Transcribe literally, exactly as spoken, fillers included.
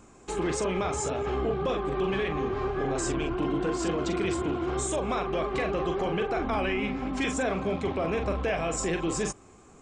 Destruição em massa, o bug do milênio, o nascimento do terceiro anticristo, somado à queda do cometa Halley, fizeram com que o planeta Terra se reduzisse